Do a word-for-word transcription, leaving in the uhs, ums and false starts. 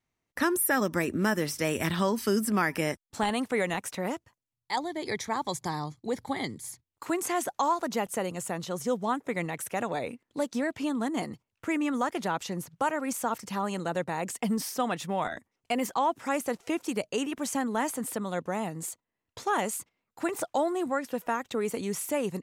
Come celebrate Mother's Day at Whole Foods Market. Planning for your next trip? Elevate your travel style with Quince. Quince has all the jet-setting essentials you'll want for your next getaway, like European linen, premium luggage options, buttery soft Italian leather bags, and so much more. And is all priced at fifty to eighty percent less than similar brands. Plus, Quince only works with factories that use safe and